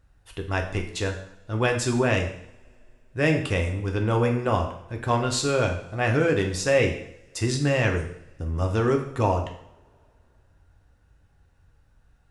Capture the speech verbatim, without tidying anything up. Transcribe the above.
laughed at my picture and went away. Then came with a knowing nod a connoisseur, and I heard him say, "'Tis Mary, the Mother of God."